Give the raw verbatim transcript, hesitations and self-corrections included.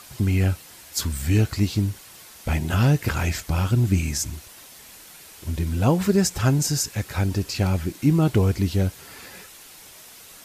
mehr zu wirklichen, beinahe greifbaren Wesen. Und im Laufe des Tanzes erkannte Tjawe immer deutlicher,